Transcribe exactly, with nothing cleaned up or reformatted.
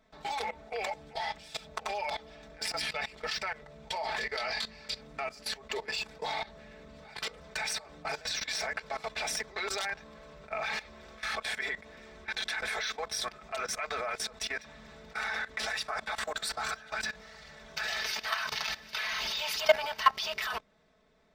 Oh, oh, oh. Ist das vielleicht überstanden? Oh, egal. Nase zu durch. Oh. Das soll alles recycelbarer Plastikmüll sein? Ach, von wegen. Total verschmutzt und alles andere als sortiert. Gleich mal ein paar Fotos machen. Warte. Hier ist jede Menge Papierkram.